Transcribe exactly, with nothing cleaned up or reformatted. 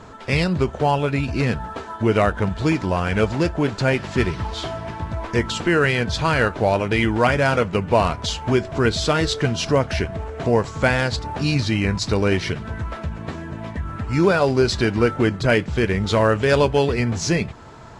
and the Quality Inn, with our complete line of liquid-tight fittings. Experience higher quality right out of the box with precise construction for fast, easy installation. U L listed liquid-tight fittings are available in zinc,